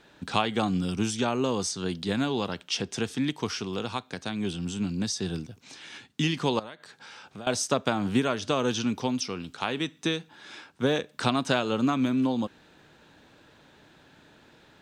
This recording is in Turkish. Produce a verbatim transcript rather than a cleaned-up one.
Kayganlığı, rüzgarlı havası ve genel olarak çetrefilli koşulları hakikaten gözümüzün önüne serildi. İlk olarak Verstappen virajda aracının kontrolünü kaybetti ve kanat ayarlarından memnun olmadı.